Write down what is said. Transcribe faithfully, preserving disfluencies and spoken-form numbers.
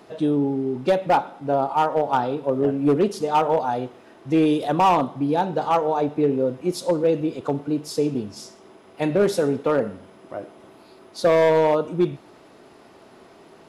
You get back the R O I, or yeah. you reach the R O I, the amount beyond the R O I period, it's already a complete savings. And there's a return. Right. So with